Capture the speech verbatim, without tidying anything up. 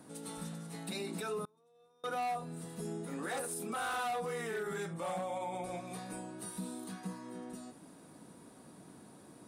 Take a load off and rest my weary bones.